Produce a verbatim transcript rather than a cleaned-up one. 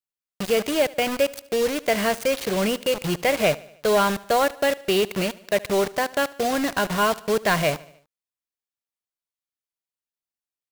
यदि अपेंडिक्स पूरी तरह से श्रोणि के भीतर है तो आमतौर पर पेट में कठोरता का पूर्ण अभाव होता है।